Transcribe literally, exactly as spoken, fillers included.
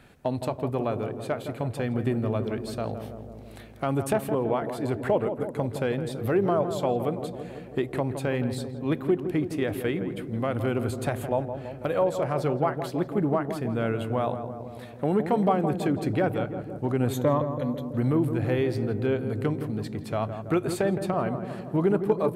on top of the leather. It's actually contained within the leather itself. And the Teflo wax is a product that contains a very mild solvent. It contains liquid P T F E, which you might have heard of as Teflon, and it also has a wax, liquid wax in there as well. And when we combine the two together, we're going to start and remove the haze and the dirt and the gunk from this guitar, but at the same time, we're going to put a